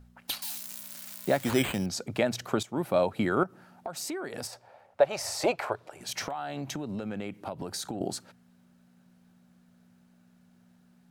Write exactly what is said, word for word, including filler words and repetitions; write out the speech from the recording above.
The accusations against Chris Rufo here are serious, that he secretly is trying to eliminate public schools.